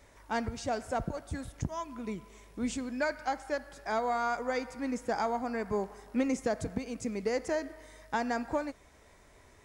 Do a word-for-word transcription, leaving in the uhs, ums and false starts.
and we shall support you strongly. We should not accept our right minister, our honorable minister, to be intimidated. And I'm calling